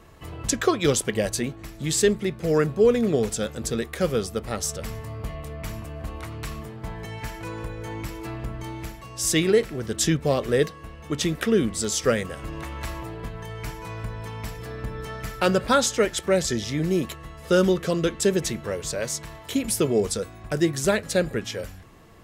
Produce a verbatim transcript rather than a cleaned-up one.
To cook your spaghetti, you simply pour in boiling water until it covers the pasta. Seal it with a two-part lid, which includes a strainer. And the Pasta Express's unique thermal conductivity process keeps the water at the exact temperature